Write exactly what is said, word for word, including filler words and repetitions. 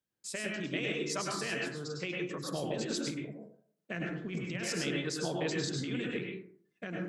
cent he made, some cents, was taken from small business people. And we've decimated the small business community. And